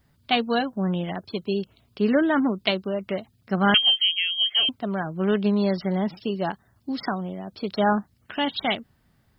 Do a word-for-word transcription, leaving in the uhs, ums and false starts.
တိုက်ပွဲဝင်နေတာဖြစ်ပြီးဒီလွတ်လပ်မှုတိုက်ပွဲအတွက်ကမ္ဘာသမ္မတ Volodymyr Zelensky ကဦးဆောင်နေတာဖြစ်ကြောင်း Khrushchev